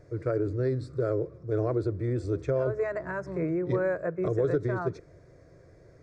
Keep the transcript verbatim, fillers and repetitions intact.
with traders' needs. Uh, when I was abused as a child. I was going to ask you, you were yeah, abused I was as a abused child.